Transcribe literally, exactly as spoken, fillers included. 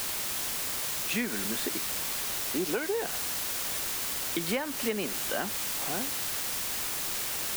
Julmusik. Gillar du det? Egentligen inte. Nej.